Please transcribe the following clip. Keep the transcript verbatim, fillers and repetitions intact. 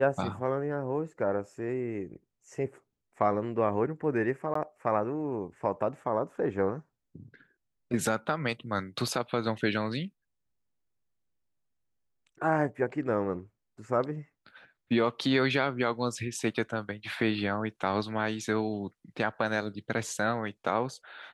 E assim, Ah, falando em arroz, cara, você, você falando do arroz, não poderia falar, falar do, faltar de falar do feijão, né? exatamente, mano. Tu sabe fazer um feijãozinho? Ai, pior que não, mano. Tu sabe? Pior que eu já vi algumas receitas também de feijão e tal, mas eu tenho a panela de pressão e tal,